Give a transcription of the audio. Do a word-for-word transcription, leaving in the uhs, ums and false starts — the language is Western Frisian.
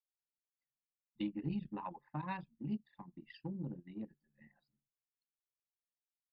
Dy griisblauwe faas blykt fan bysûndere wearde te wêzen.